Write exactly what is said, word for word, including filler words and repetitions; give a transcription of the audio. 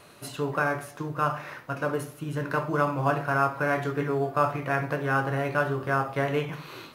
show का x to का मतलब इस सीज़न का पूरा माहौल ख़राब करा है, जो कि लोगों को काफ़ी टाइम तक याद रहेगा, जो कि आप कह लें